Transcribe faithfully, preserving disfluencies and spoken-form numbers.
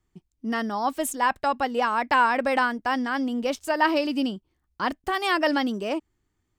ನನ್ ಆಫೀಸ್ ಲ್ಯಾಪ್‌ಟಾಪಲ್ಲಿ ಆಟ ಆಡ್ಬೇಡ ಅಂತ ನಾನ್ ನಿಂಗೆಷ್ಟ್ ಸಲ ಹೇಳಿದೀನಿ, ಅರ್ಥನೇ ಆಗಲ್ವಾ ನಿಂಗೆ?